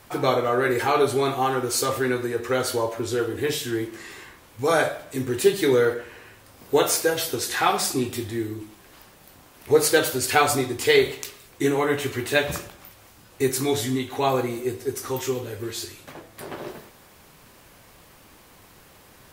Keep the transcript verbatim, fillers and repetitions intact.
about it already. How does one honor the suffering of the oppressed while preserving history? But in particular, what steps does Taos need to do? What steps does Taos need to take in order to protect its most unique quality, its, its cultural diversity?